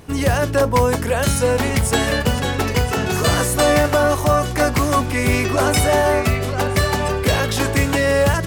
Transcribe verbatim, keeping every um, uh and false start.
Я тобой, красавица, классная походка, губки и глаза. Как же ты не